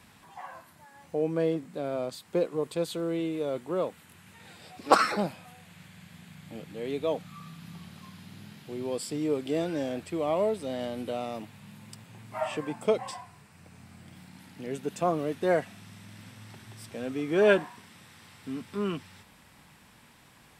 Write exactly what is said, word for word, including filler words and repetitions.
homemade uh, spit rotisserie uh, grill. There you go. We will see you again in two hours, and um, should be cooked. Here's the tongue right there. It's gonna be good. Mm-mm.